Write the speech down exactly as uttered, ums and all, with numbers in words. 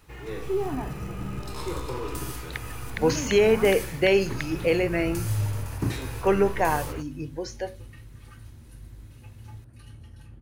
Possiede degli elementi collocati in postazione